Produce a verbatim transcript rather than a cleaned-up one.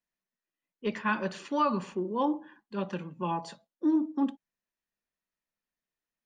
Ik ha it foargefoel dat der wat ûnontkomlik is.